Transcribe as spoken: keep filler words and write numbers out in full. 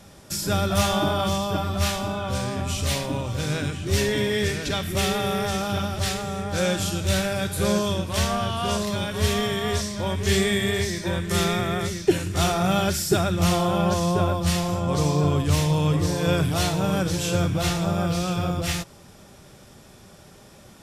سلام شاه بی کفن، عشق تو آخرین امید من. السلام رویای هر شب